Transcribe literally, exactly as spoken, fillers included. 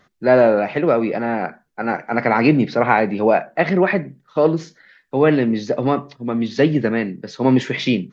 لا لا لا، حلو قوي. انا انا انا كان عاجبني بصراحه. عادي، هو اخر واحد خالص. هو اللي مش زي هما هما مش زي زمان، بس هما مش وحشين.